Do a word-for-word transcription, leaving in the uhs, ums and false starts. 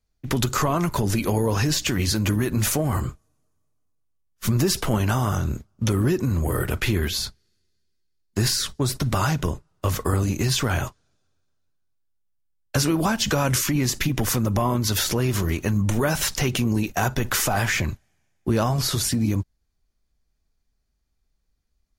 people to chronicle the oral histories into written form. From this point on, the written word appears. This was the Bible of early Israel. As we watch God free his people from the bonds of slavery in breathtakingly epic fashion, we also see the